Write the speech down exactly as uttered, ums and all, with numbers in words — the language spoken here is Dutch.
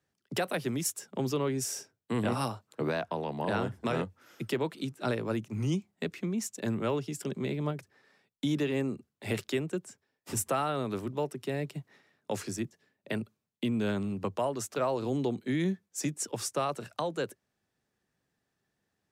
Ik had dat gemist, om zo nog eens... Mm-hmm. Ja. Wij allemaal. Ja, maar ja. ik heb ook iets... Allez, wat ik niet heb gemist, en wel gisteren heb meegemaakt, iedereen herkent het. Je staat naar de voetbal te kijken, of je zit, en in een bepaalde straal rondom u zit of staat er altijd